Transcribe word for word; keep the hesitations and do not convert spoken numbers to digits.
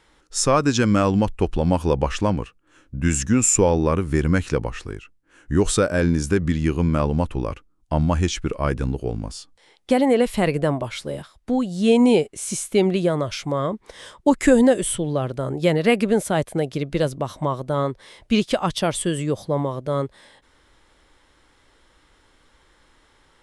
Sadəcə məlumat toplamaqla başlamır, düzgün sualları verməklə başlayır. Yoxsa əlinizdə bir yığın məlumat olar, amma heç bir aydınlıq olmaz. Gəlin elə fərqdən başlayaq. Bu yeni sistemli yanaşma, o köhnə üsullardan, yəni rəqibin saytına girib biraz baxmaqdan, bir-iki açar sözü yoxlamaqdan,